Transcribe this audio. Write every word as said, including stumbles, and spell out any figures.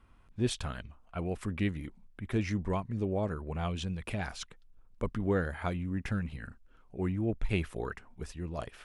This time I will forgive you, because you brought me the water when I was in the cask. But beware how you return here, or you will pay for it with your life."